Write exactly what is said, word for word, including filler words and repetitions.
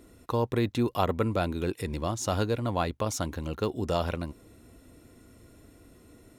Cooperative urban ബാങ്കുകൾ എന്നിവ സഹകരണ വായ്പാ സംഘങ്ങൾക്ക് ഉദാഹരണങ്ങളാണ്.